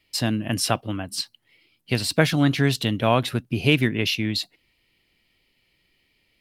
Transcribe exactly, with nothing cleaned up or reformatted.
and, and supplements. He has a special interest in dogs with behavior issues